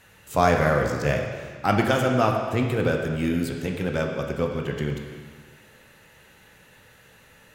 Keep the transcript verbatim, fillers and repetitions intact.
five hours a day. And because I'm not thinking about the news or thinking about what the government are doing